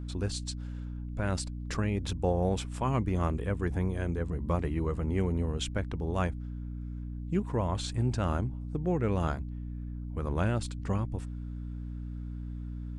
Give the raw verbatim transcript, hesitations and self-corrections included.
lists, past trades balls, far beyond everything and everybody you ever knew in your respectable life, you cross, in time, the borderline, where the last drop of